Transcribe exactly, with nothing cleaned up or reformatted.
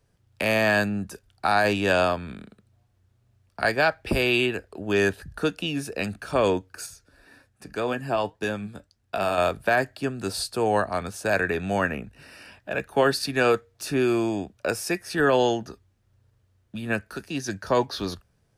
and I um I got paid with cookies and Cokes to go and help him uh, vacuum the store on a Saturday morning. And of course, you know, to a six-year-old, you know, cookies and Cokes was